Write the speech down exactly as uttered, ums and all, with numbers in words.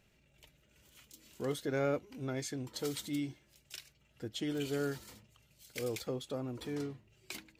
roasted up, nice and toasty. The chiles are a little toast on them too.